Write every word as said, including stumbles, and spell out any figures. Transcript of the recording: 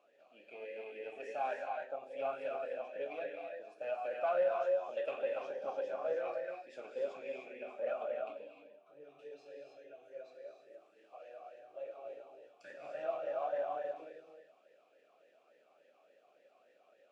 y que es esa confianza de los previos, que estén acertados, donde todos los profesionales y sobre todo seguir mejorando el equipo.